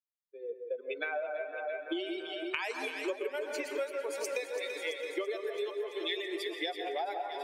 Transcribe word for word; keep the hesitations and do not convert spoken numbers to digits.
terminada. Y ahí, lo primero, insisto, es pues este, eh, yo había tenido oportunidad en la iniciativa privada,